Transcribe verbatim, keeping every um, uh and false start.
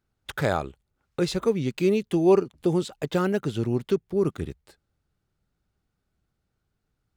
تہٕ خیال، أسۍ ہٮ۪کو یقینی طور تہنٛز اچانک ضرورتہٕ پورٕ کٔرتھ۔